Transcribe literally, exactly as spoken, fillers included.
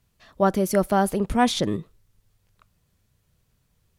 What is your first impression?